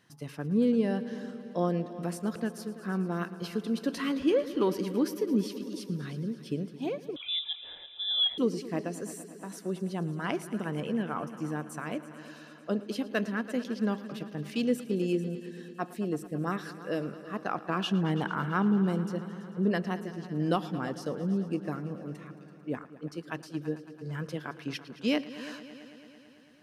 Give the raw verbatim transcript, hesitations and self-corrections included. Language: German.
aus der Familie. Und was noch dazu kam, war, ich fühlte mich total hilflos. Ich wusste nicht, wie ich meinem Kind helfen kann. Hilflosigkeit, das ist das, wo ich mich am meisten daran erinnere aus dieser Zeit. Und ich habe dann tatsächlich noch, ich habe dann vieles gelesen, habe vieles gemacht, ähm, hatte auch da schon meine Aha-Momente und bin dann tatsächlich nochmal zur Uni gegangen und habe ja, integrative Lerntherapie studiert.